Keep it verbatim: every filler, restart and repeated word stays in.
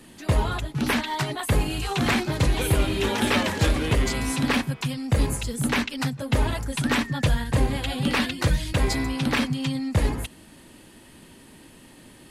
You all the time, I see you in my dreams. Chasing an African prince, just looking at the water glisten off my body. Catching me with Indian prince.